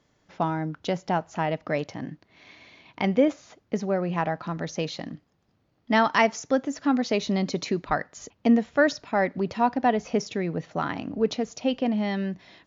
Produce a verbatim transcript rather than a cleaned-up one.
farm just outside of Grayton. And this is where we had our conversation. Now, I've split this conversation into two parts. In the first part, we talk about his history with flying, which has taken him